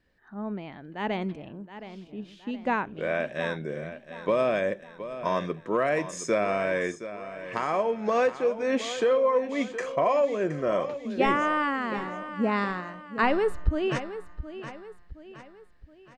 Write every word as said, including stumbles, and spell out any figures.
Oh man, that ending. That ending. She, she got me. That ending. But on the bright side, how much of this show are we calling though? Yeah. Yeah. I was pleased. I was pleased. I was pleased.